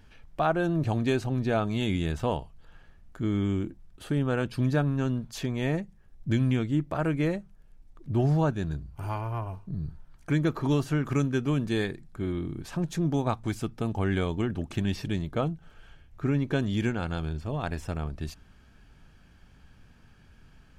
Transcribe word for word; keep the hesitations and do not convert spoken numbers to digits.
빠른 경제 성장에 의해서 그 소위 말하는 중장년층의 능력이 빠르게 노후화되는. 아. 음. 그러니까 그것을 그런데도 이제 그 상층부가 갖고 있었던 권력을 놓기는 싫으니까 그러니까 일은 안 하면서 아랫사람한테